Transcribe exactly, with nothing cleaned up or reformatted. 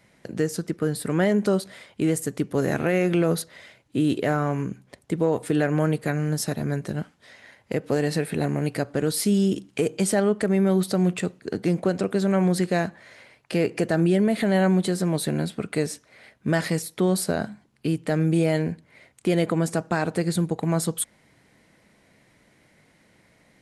de este tipo de instrumentos y de este tipo de arreglos y um, tipo filarmónica, no necesariamente, ¿no? Eh, podría ser filarmónica, pero sí eh, es algo que a mí me gusta mucho, que encuentro que es una música que, que también me genera muchas emociones porque es majestuosa y también tiene como esta parte que es un poco más obscura.